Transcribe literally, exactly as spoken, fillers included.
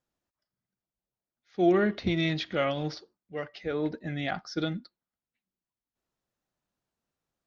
Four teenage girls were killed in the accident.